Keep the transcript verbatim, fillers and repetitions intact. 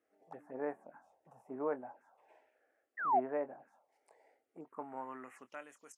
de cerezas, de ciruelas, de higueras. Y como los frutales cuestan